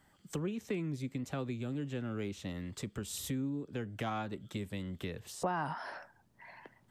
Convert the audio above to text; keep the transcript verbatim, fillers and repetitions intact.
Three things you can tell the younger generation to pursue their God-given gifts. Wow.